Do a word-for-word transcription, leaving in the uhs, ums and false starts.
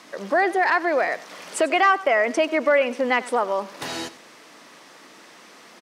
Birds are everywhere. So get out there and take your birding to the next level.